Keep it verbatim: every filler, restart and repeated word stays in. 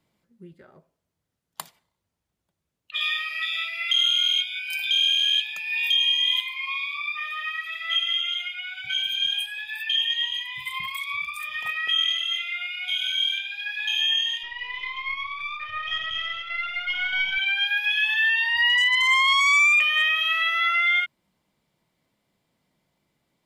we go.